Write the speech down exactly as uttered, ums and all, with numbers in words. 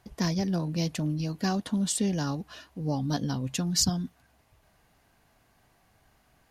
一帶一路嘅重要交通樞紐和物流中心